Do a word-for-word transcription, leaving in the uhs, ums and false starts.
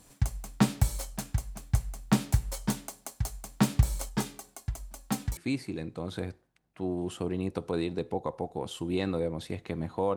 Difícil, entonces tu sobrinito puede ir de poco a poco subiendo, digamos, si es que mejor.